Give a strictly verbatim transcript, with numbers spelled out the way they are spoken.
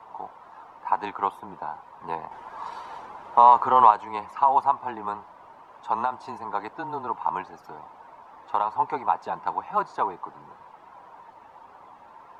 있고 다들 그렇습니다. 네. 어, 그런 와중에 사오삼팔님은 전남친 생각에 뜬 눈으로 밤을 샜어요. 저랑 성격이 맞지 않다고 헤어지자고 했거든요.